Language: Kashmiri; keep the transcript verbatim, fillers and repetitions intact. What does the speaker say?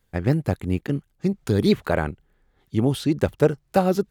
امین تکنیکن ہٕنٛدۍ تعریف کران یمو سۭتۍ دفتر تازٕ